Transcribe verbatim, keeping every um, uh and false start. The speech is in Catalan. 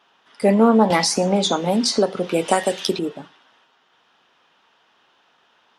Que no amenaci més o menys la propietat adquirida.